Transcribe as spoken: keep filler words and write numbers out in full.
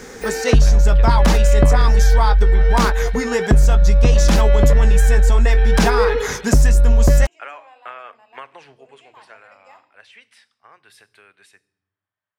Conversations about wasting time, we strive to rewind. We live in subjugation, owing twenty cents on every dime. The system was set. Alors, euh, maintenant je vous propose qu'on passe à la, à la suite hein, de cette, de cette